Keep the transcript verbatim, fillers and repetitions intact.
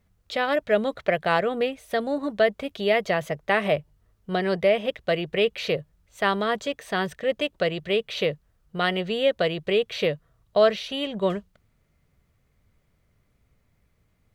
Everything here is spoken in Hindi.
चार प्रमुख प्रकारों में समूहबद्ध किया जा सकता है, मनोदैहिक परिप्रेक्ष्य, सामाजिक सांस्कृतिक परिप्रेक्ष्य, मानवीय परिप्रेक्ष्य और शील गुण।